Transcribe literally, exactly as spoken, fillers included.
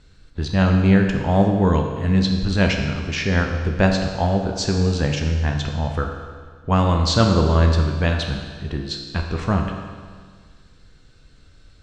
is now near to all the world and is in possession of a share of the best of all that civilization has to offer, while on some of the lines of advancement it is at the front.